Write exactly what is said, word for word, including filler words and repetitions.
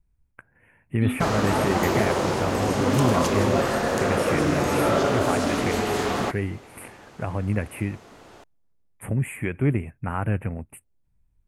因为上面的是一个 gap， 然后右两边这个血呢是润滑液的这个，所以然后你得去从雪堆里拿着这种